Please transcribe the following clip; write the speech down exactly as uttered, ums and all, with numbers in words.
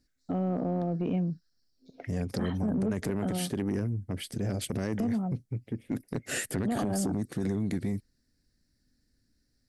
اه اه بي ام. يعني انت لما احنا ربنا بص يكرمك اه تشتري بي ام هشتريها عشان عادي. طبعا. انت معاك لا لا لا. خمسمية مليون جنيه.